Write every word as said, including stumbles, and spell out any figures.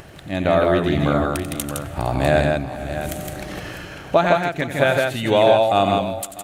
and our Redeemer. Amen. Well, I have to confess to you all, um,